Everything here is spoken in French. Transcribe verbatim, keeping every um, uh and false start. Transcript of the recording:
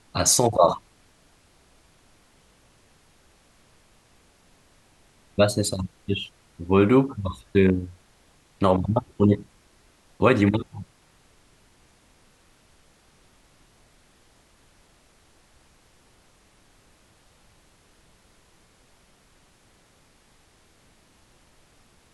À cent bars. Là, c'est ça. Relou parce que normalement, on est... Ouais, dis-moi.